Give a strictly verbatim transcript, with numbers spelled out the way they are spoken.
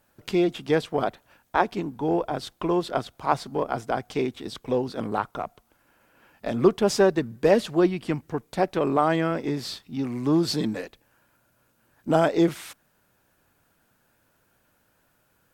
Cage, guess what? I can go as close as possible as that cage is closed and locked up. And Luther said the best way you can protect a lion is you losing it. Now, if